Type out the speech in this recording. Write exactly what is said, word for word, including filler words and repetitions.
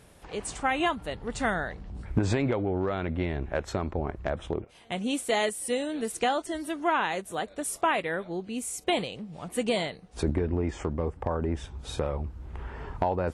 its triumphant return. The Zingo will run again at some point, absolutely. And he says soon the skeletons of rides like the Spider will be spinning once again. It's a good lease for both parties, so all that